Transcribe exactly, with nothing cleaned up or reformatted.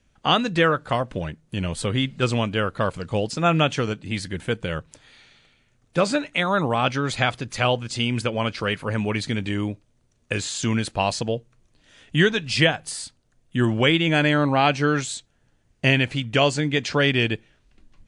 On the Derek Carr point, you know, so he doesn't want Derek Carr for the Colts, and I'm not sure that he's a good fit there. Doesn't Aaron Rodgers have to tell the teams that want to trade for him what he's going to do as soon as possible? You're the Jets. You're waiting on Aaron Rodgers, and if he doesn't get traded,